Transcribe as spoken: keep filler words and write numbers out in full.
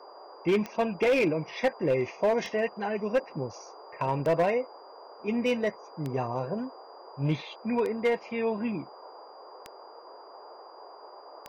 Den von Gale und Shapley vorgestellten Algorithmus kam dabei in den letzten Jahren nicht nur in der Theorie